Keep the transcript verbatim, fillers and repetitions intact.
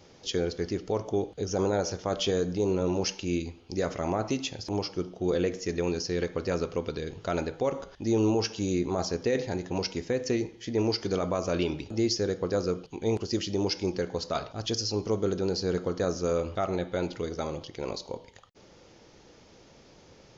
și respectiv porcul. Examinarea se face din mușchii diafragmatici, mușchiul cu elecție de unde se recoltează probe de carne de porc, din mușchii maseteri, adică mușchii feței și din mușchiul de la baza limbii. De aici se recoltează inclusiv și din mușchii intercostali. Acestea sunt probele de unde se recoltează carne pentru examenul trichinenoscopic.